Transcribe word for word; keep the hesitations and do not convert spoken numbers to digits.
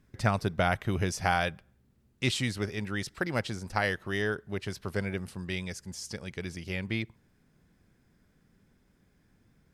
talented back who has had issues with injuries pretty much his entire career, which has prevented him from being as consistently good as he can be.